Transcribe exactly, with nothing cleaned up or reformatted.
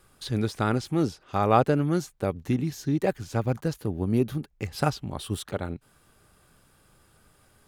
ہندوستانس منٛز حالاتن منٛز تبدیلی سۭتۍ اکھ زبردست وۄمید ہنٛد احساس محسوس کران۔